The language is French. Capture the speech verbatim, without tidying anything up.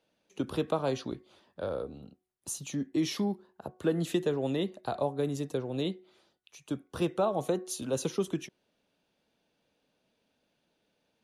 Tu te prépares à échouer. Euh, si tu échoues à planifier ta journée, à organiser ta journée, tu te prépares en fait, la seule chose que tu